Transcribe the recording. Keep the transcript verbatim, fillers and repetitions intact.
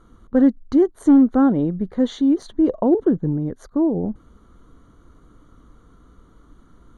But it did seem funny because she used to be older than me at school.